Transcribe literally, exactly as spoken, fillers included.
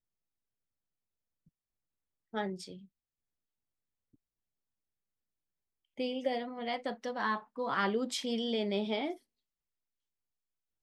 हाँ जी। तेल गर्म हो रहा है, तब तक आपको आलू छील लेने हैं।